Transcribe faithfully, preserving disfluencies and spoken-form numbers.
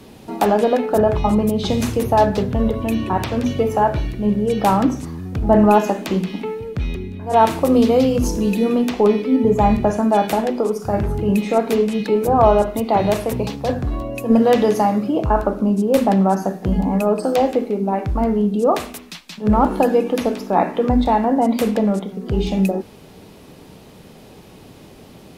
अलग अलग colour combinations के साथ, डिफरेंट डिफरेंट पैटर्न्स के साथ अपने लिए गाउन्स बनवा सकती हैं। अगर आपको मेरे इस वीडियो में कोई भी डिज़ाइन पसंद आता है तो उसका एक स्क्रीनशॉट ले लीजिएगा और अपने टैगर से कहकर सिमिलर डिज़ाइन भी आप अपने लिए बनवा सकती हैं। And also guys, if you like my video, do not forget to subscribe to my channel and hit the notification bell.